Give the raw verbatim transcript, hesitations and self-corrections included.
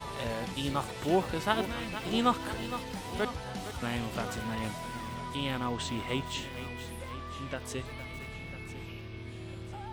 Enoch Bourke, is that his name? Enoch? Name if that's his name. E N O C H. That's it.